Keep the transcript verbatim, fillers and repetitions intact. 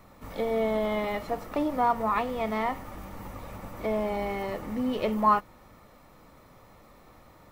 فد قيمة معينة بالماركة.